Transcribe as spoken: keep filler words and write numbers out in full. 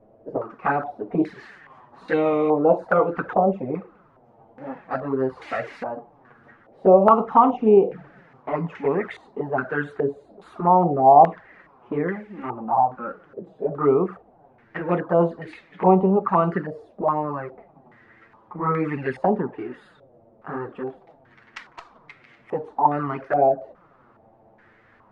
So the caps, the pieces. So let's start with the punching. I do this side to side. So how the punchy edge works is that there's this small knob here, not a knob, but it's a groove. And what it does is it's going to hook onto this small like groove in the centerpiece, and it just fits on like that.